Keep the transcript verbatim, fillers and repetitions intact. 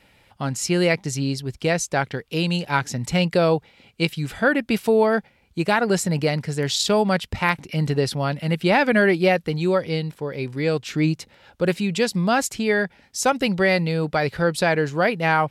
on celiac disease with guest Doctor Amy Oxentenko. If you've heard it before, you got to listen again because there's so much packed into this one. And if you haven't heard it yet, then you are in for a real treat. But if you just must hear something brand new by the Curbsiders right now,